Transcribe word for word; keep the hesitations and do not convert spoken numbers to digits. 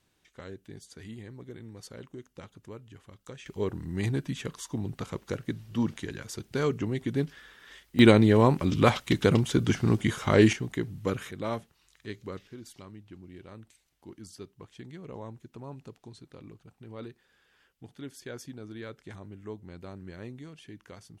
शिकायतें सही हैं, मगर इन मसाइल को एक ताकतवर, जफाकश और मेहनती शख्स को मुंतखब करके दूर किया जा सकता है। और जुमे के दिन ईरानी अवाम अल्लाह के करम से दुश्मनों की ख्वाहिशों के बरखिलाफ एक बार फिर इस्लामी जमहूरियत ईरान को इज्जत बख्शेंगे और अवाम के तमाम तबकों से ताल्लुक़ रखने वाले मुख्तलिफ सियासी नज़रियात के हामिल लोग मैदान में आएंगे और शहीद कासिम